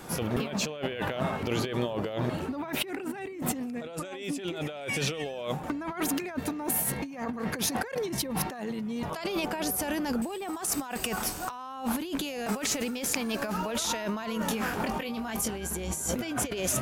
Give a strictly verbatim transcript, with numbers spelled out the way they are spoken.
На человека, друзей много. Ну, вообще разорительно. Разорительно, да, тяжело. На ваш взгляд, у нас ярмарка шикарнее, чем в Таллине? В Таллине, кажется, рынок более масс-маркет, а в Риге больше ремесленников, больше маленьких предпринимателей здесь. Это интересно.